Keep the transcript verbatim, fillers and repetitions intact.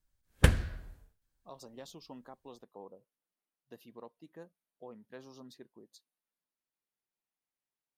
Els enllaços són cables de coure, de fibra òptica o impresos en circuits.